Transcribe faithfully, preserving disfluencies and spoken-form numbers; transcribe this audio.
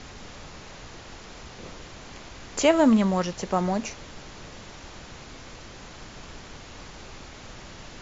Чем вы мне можете помочь?